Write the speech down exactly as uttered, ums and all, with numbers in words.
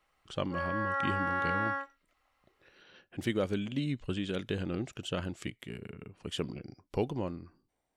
sammen med ham og give ham nogle gaver. Han fik i hvert fald lige præcis alt det, han ønskede sig. Han fik øh, for eksempel en Pokémon